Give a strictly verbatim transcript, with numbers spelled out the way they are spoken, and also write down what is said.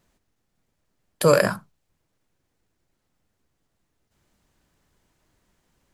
对啊。